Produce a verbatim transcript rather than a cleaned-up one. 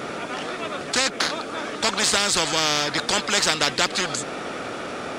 take cognizance of uh, the complex and adaptive